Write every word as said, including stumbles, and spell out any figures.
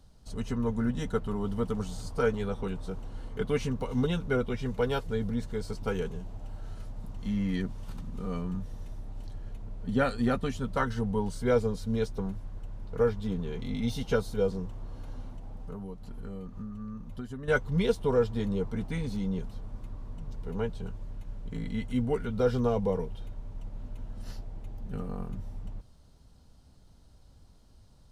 Очень много людей, которые вот в этом же состоянии находятся. Это очень, мне, например, это очень понятное и близкое состояние. И э, я, я точно так же был связан с местом рождения. И, и сейчас связан. Вот. То есть у меня к месту рождения претензий нет. Понимаете? И, и, и более, даже наоборот.